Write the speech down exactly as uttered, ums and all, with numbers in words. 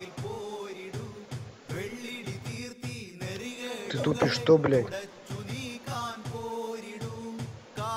Ты тупишь что, блядь?